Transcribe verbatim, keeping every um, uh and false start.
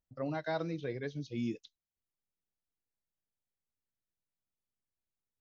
comprar una carne y regreso enseguida.